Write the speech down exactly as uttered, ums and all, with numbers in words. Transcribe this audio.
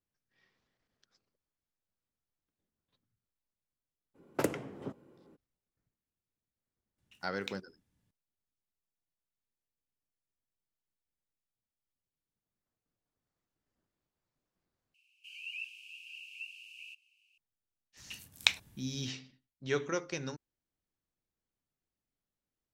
A ver, cuéntame. Y yo creo que nun